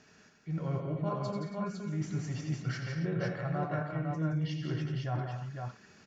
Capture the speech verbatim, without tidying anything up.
In Europa zumindest ließen sich die Bestände der Kanadakelche nicht durch die Jagd